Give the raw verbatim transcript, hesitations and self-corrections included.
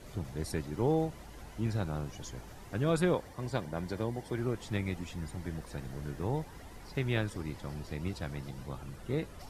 메시지로 인사 나눠주셨어요. 안녕하세요. 항상 남자다운 목소리로 진행해주시는 성빈 목사님, 오늘도 세미한 소리 정세미 자매님과 함께